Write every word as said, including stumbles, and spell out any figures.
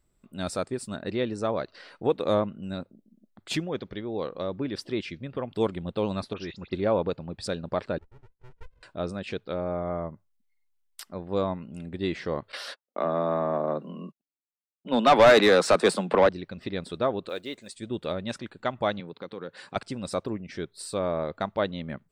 соответственно, реализовать. Вот к чему это привело? Были встречи в Минпромторге, мы, у нас тоже есть материал об этом, мы писали на портале. Значит, в, где еще? Ну, на Вайре, соответственно, мы проводили конференцию, да, вот деятельность ведут несколько компаний, вот, которые активно сотрудничают с компаниями